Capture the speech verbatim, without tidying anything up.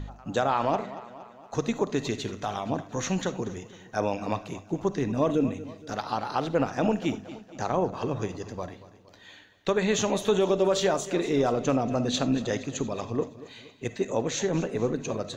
যারা আমার ক্ষতি করতে চেয়েছিল তারা আমার প্রশংসা করবে এবং আমাকে কুপথে নেওয়ার জন্য তারা আর আসবে না, এমনকি তারাও ভালো হয়ে যেতে পারে। তবে হে সমস্ত জগতবাসী, আজকের এই আলোচনা আপনাদের সামনে যাই কিছু বলা হলো, এতে অবশ্যই আমরা এভাবে চলা